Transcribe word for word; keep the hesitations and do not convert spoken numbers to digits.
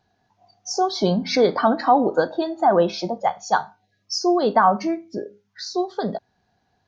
苏洵是唐朝武则天在位时的宰相，苏味道之子苏奋的。